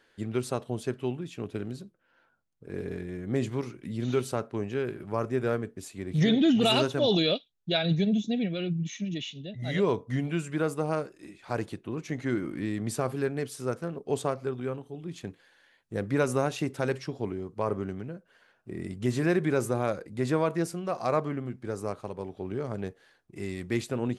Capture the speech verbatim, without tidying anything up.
yirmi dört saat konsept olduğu için otelimizin e, mecbur yirmi dört saat boyunca vardiya devam etmesi gerekiyor. Gündüz Biz rahat zaten... mı oluyor? Yani gündüz ne bileyim böyle bir düşününce şimdi. Hani... Yok, gündüz biraz daha hareketli olur. Çünkü e, misafirlerin hepsi zaten o saatlerde uyanık olduğu için yani biraz daha şey talep çok oluyor bar bölümüne. E, geceleri biraz daha gece vardiyasında ara bölümü biraz daha kalabalık oluyor. Hani e, beşten on